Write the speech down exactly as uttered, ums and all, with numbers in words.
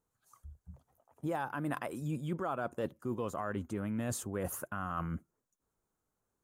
Yeah, I mean, I, you, you brought up that Google's already doing this with um,